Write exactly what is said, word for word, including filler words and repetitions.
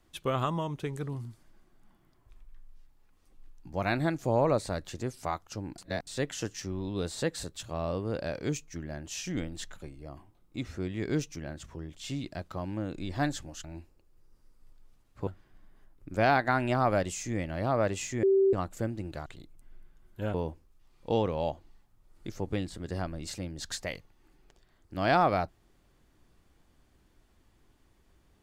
spørge ham om, tænker du? Hvordan han forholder sig til det faktum, at seksogtyve ud af seksogtredive af Østjyllands syrienskrigere, ifølge Østjyllands politi, er kommet i hans moské. På hver gang jeg har været i Syrien, og jeg har været i Syrien i Irak femten gange i, ja. på otte år, i forbindelse med det her med Islamisk Stat. Når jeg har været